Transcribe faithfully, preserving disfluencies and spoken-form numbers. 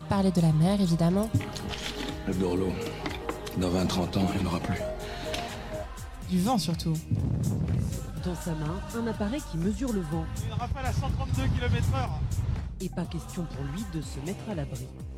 Parler de la mer, évidemment. Le Dorlo. Dans vingt trente ans, il n'y en aura plus. Du vent, surtout. Dans sa main, un appareil qui mesure le vent. Une rafale à cent trente-deux kilomètres heure. Et pas question pour lui de se mettre à l'abri.